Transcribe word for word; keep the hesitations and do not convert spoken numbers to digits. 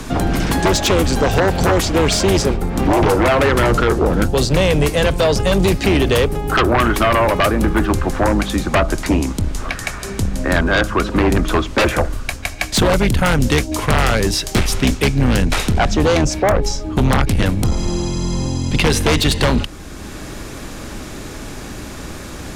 This changes the whole course of their season. We will rally around Kurt Warner. Was named the N F L's M V P today. Kurt Warner's not all about individual performance, he's about the team. And that's what's made him so special. So every time Dick cries, it's the ignorant. That's your day in sports. Who mock him. Because they just don't